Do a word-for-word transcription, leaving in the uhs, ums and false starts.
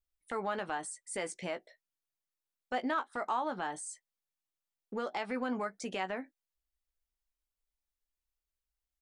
For one of us, says Pip. But not for all of us. Will everyone work together?